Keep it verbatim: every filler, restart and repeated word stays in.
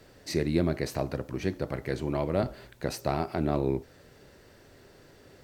Seria amb aquest altre projecte, perquè és una obra que està en el